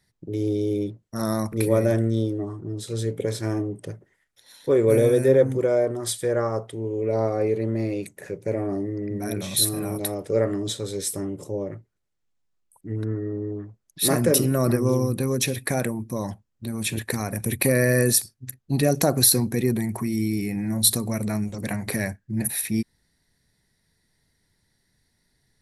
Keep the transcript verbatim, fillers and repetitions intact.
di, Ah, di ok. Guadagnino, non so se è presente. Poi volevo vedere Ehm, pure Nosferatu, là, il remake, però non, non bello, ci sono sferato. andato, ora non so se sta ancora. Mm, ma te... Senti, no, ah, devo, dimmi. devo cercare un po', devo cercare, perché s- in realtà questo è un periodo in cui non sto guardando granché, né film